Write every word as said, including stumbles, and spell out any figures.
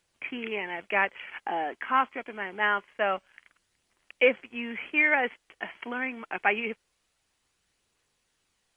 tea and I've got a cough drop in my mouth. So if you hear us slurring, if I use